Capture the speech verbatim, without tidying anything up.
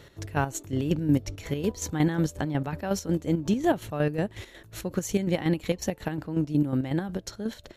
Podcast Leben mit Krebs. Mein Name ist Anja Backhaus und in dieser Folge fokussieren wir eine Krebserkrankung, die nur Männer betrifft